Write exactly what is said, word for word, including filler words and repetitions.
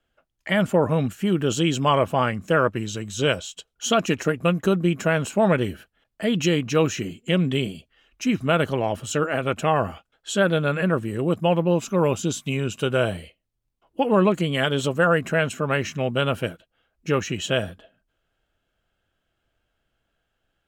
and for whom few disease-modifying therapies exist. Such a treatment could be transformative, A J Joshi, M D, Chief Medical Officer at Atara, said in an interview with Multiple Sclerosis News Today. What we're looking at is a very transformational benefit, Joshi said.